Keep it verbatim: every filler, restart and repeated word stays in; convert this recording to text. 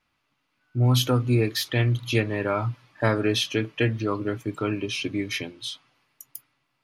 Most of the extant genera have restricted geographical distributions.